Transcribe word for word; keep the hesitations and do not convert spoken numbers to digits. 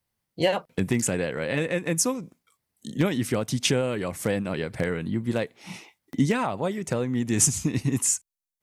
Yep. And things like that, right? And, and and so, you know, if you're a teacher, your friend, or your parent, you'll be like, yeah, why are you telling me this? It's